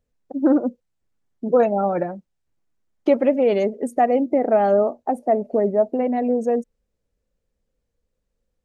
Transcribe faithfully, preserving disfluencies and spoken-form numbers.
Bueno, ahora, ¿qué prefieres? ¿Estar enterrado hasta el cuello a plena luz del